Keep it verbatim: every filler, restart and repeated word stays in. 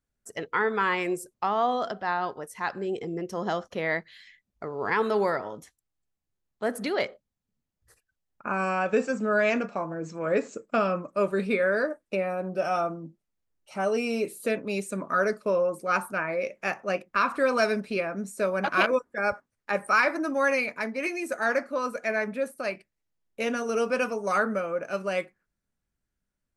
in our minds all about what's happening in mental health care around the world. Let's do it. Uh, this is Miranda Palmer's voice um, over here. And um, Kelly sent me some articles last night at like after eleven p m So when okay. I woke up at five in the morning, I'm getting these articles and I'm just like in a little bit of alarm mode of like,